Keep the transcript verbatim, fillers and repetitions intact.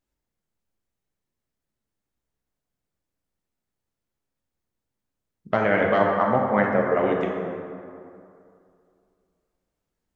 Vale, vale, va- vamos con esta, por la última.